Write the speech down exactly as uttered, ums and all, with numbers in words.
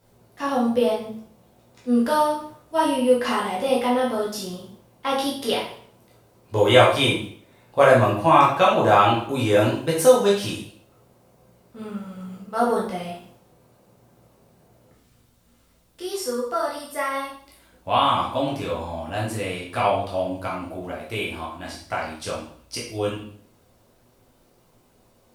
较方便。毋过我悠悠卡内底敢若无钱，爱去寄。无要紧，我来问看，敢有人有闲要做伙去？嗯，无问题。技师报你知？我啊讲到吼，咱即个交通工具内底吼，若是大众捷运。